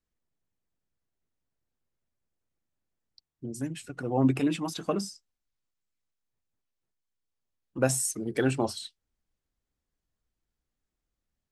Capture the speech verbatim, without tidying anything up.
أنا ازاي مش فاكر؟ هو ما بيتكلمش مصري خالص؟ بس ما بيتكلمش مصري.